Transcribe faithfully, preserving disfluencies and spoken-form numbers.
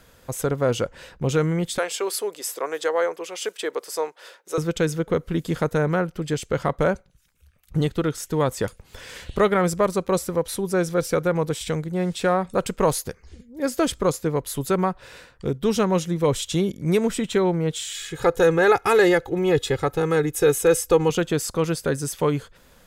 na serwerze. Możemy mieć tańsze usługi, strony działają dużo szybciej, bo to są zazwyczaj zwykłe pliki H T M L, tudzież P H P. W niektórych sytuacjach. Program jest bardzo prosty w obsłudze, jest wersja demo do ściągnięcia, znaczy prosty. Jest dość prosty w obsłudze, ma duże możliwości. Nie musicie umieć H T M L a, ale jak umiecie H T M L i C S S, to możecie skorzystać ze swoich